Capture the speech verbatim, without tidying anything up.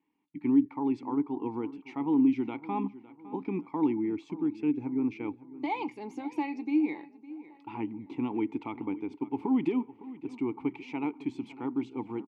You can read Carly's article over at travel and leisure dot com. Welcome, Carly. We are super excited to have you on the show. Thanks. I'm so excited to be here. I cannot wait to talk about this. But before we do, let's do a quick shout out to subscribers over at